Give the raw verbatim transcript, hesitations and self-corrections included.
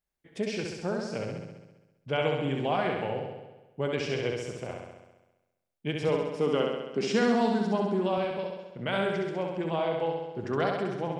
fictitious person that'll be liable when the shit hits the fan. And so so the, the shareholders won't be liable, the managers won't be liable, the directors won't